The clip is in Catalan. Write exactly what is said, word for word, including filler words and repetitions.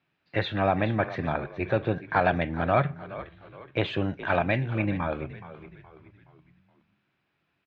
és un element maximal i tot un element menor és un element minimal.